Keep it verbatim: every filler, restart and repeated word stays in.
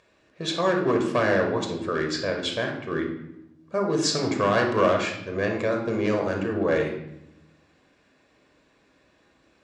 His hardwood fire wasn't very satisfactory, but with some dry brush the men got the meal under way.